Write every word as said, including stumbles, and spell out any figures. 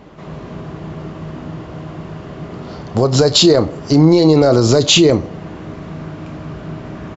Вот зачем? И мне не надо. Зачем?